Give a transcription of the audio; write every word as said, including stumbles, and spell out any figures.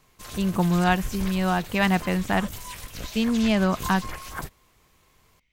incomodar, sin miedo a qué van a pensar, sin miedo a